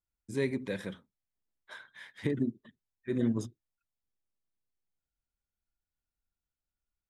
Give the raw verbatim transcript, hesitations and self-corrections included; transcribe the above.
ازاي جبت اخرها؟ فين ال- فين المز...